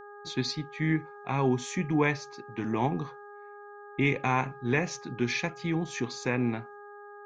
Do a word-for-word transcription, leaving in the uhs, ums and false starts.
se situe à au sud-ouest de Langres et à l'est de Châtillon-sur-Seine.